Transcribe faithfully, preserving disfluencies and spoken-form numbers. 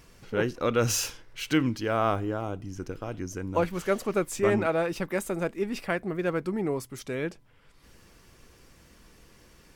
Vielleicht auch das... Stimmt, ja, ja, diese der Radiosender. Oh, ich muss ganz kurz erzählen, Wann? Alter, ich habe gestern seit Ewigkeiten mal wieder bei Domino's bestellt.